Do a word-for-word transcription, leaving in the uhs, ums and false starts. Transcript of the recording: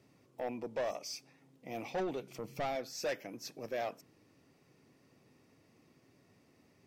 on the bus and hold it for five seconds without